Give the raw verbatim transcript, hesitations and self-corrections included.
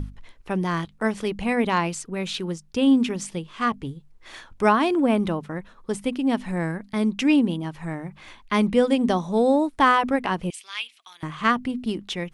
from that earthly paradise where she was dangerously happy, Brian Wendover was thinking of her and dreaming of her and building the whole fabric of his life on a happy future